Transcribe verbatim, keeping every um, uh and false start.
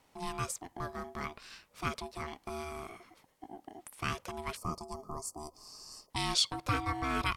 milyen lesz magamban, fel tudjam uh, fejteni, vagy fel tudjam hozni. És utána már